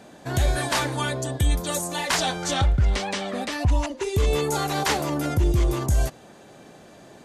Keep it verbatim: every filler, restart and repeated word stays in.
Everyone want to be just like Chop Chop.